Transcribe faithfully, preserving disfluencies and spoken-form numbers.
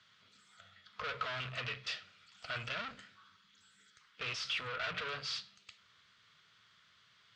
click on edit, and then paste your address